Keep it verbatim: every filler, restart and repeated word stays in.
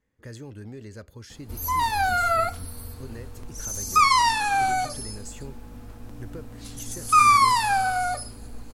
Occasion de mieux les approcher des peuples qui sont honnêtes et travailleurs, et de toutes les nations, le peuple qui cherche le